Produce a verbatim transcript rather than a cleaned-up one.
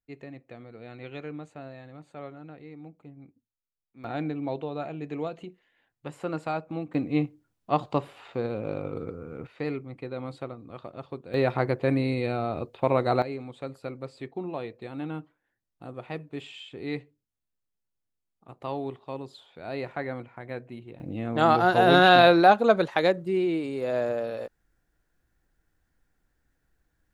ايه تاني بتعمله يعني غير مثلا، يعني مثلا انا ايه ممكن، مع ان الموضوع ده قل لي دلوقتي، بس انا ساعات ممكن ايه اخطف آه، فيلم كده مثلا، أخ- اخد اي حاجة تاني، آه، اتفرج على اي مسلسل بس يكون لايت. يعني انا ما بحبش ايه اطول خالص في اي حاجة من الحاجات دي، يعني ما اه بطولش. انا الاغلب الحاجات دي آه،